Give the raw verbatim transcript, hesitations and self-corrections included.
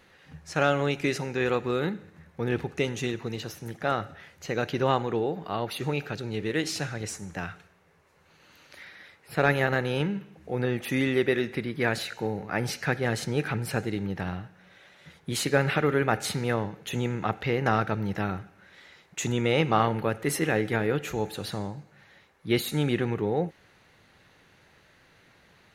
사랑하는 홍익교회 성도 여러분, 오늘 복된 주일 보내셨습니까? 제가 기도함으로 아홉 시 홍익가족 예배를 시작하겠습니다. 사랑의 하나님, 오늘 주일 예배를 드리게 하시고 안식하게 하시니 감사드립니다. 이 시간 하루를 마치며 주님 앞에 나아갑니다. 주님의 마음과 뜻을 알게 하여 주옵소서. 예수님 이름으로